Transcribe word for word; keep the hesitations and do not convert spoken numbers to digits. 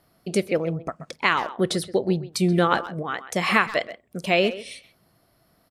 to feeling burnt out, which is what we do not want to happen. Okay.